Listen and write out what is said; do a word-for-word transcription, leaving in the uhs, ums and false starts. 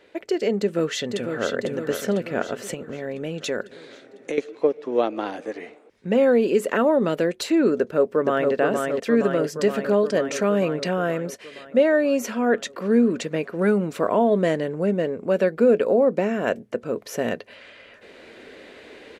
Erected in devotion to her in the Basilica of Saint Mary Major. Ecco tua madre. Mary is our mother, too, the Pope reminded the Pope us. Reminded, Through reminded, the most reminded, difficult reminded, and trying reminded, times, reminded, Mary's heart grew to make room for all men and women, whether good or bad, the Pope said.